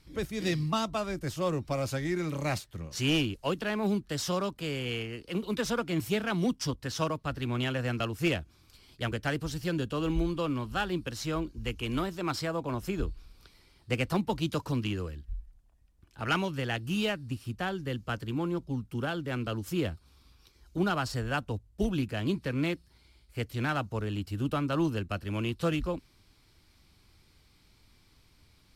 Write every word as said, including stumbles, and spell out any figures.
especie de mapa de tesoros para seguir el rastro. Sí, hoy traemos un tesoro que un tesoro que encierra muchos tesoros patrimoniales de Andalucía. Y aunque está a disposición de todo el mundo, nos da la impresión de que no es demasiado conocido, de que está un poquito escondido él. Hablamos de la Guía Digital del Patrimonio Cultural de Andalucía, una base de datos pública en Internet gestionada por el Instituto Andaluz del Patrimonio Histórico